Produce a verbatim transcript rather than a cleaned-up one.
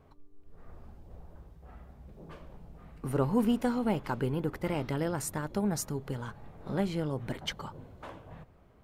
V rohu výtahové kabiny, do které Dalila s tátou nastoupila, leželo brčko.